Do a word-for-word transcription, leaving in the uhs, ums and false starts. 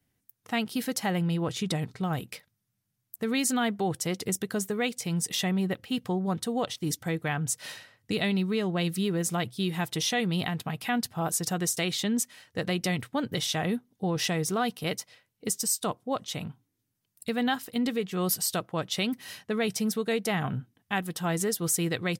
Thank you for telling me what you don't like. The reason I bought it is because the ratings show me that people want to watch these programmes. The only real way viewers like you have to show me and my counterparts at other stations that they don't want this show, or shows like it, is to stop watching. If enough individuals stop watching, the ratings will go down. Advertisers will see that ratings